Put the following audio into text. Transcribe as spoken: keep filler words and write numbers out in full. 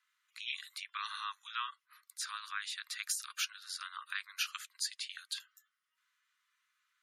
die Baha'u'llah zahlreiche Textabschnitte seiner eigenen Schriften zitiert.